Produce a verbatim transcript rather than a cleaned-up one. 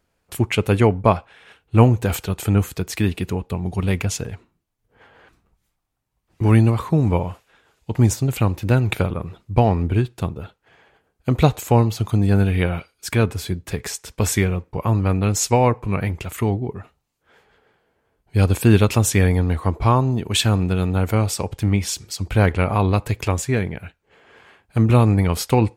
Att fortsätta jobba långt efter att förnuftet skrikit åt dem att gå och lägga sig. Vår innovation var, åtminstone fram till den kvällen, banbrytande. En plattform som kunde generera skräddarsydd text baserad på användarens svar på några enkla frågor. Vi hade firat lanseringen med champagne och kände den nervösa optimism som präglar alla techlanseringar. En blandning av stolt